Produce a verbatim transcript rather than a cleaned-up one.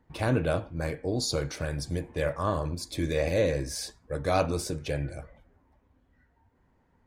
Canada may also transmit their arms to their heirs, regardless of gender.